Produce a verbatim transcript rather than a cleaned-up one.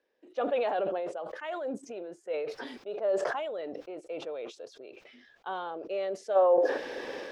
jumping ahead of myself, Kylan's team is safe because Kylan is H O H this week. Um, and so